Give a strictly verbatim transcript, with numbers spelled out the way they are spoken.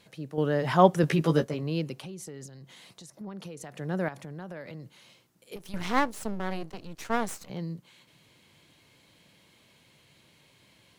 people to help the people that they need, the cases, and just one case after another after another. And if you have somebody that you trust and